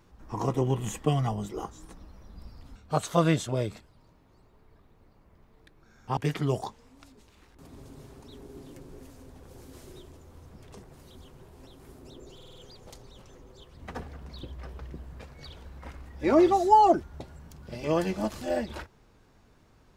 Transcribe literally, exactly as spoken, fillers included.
I got a wooden spoon I was lost. That's for this week. A bit luck. You only got one? You only got three.